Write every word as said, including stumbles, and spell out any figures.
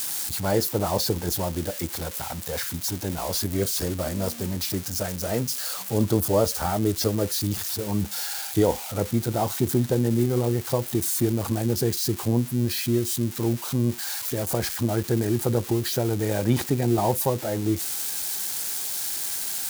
Ich weiß bei der Außenseite, das war wieder eklatant. Der spitzelt den aus, wirft selber ein, aus dem entsteht das eins eins und du fährst heim mit so einem Gesicht. Und ja, Rapid hat auch gefühlt eine Niederlage gehabt. Die führen nach neunundsechzig Sekunden, schießen, drucken. Der fast knallt den Elfer der Burgstaller, der ja richtig einen Lauf hat, eigentlich